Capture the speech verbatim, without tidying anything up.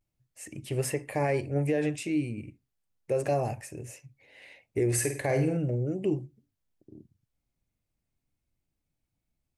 E que você cai, um viajante das galáxias, assim. E aí você cai em um mundo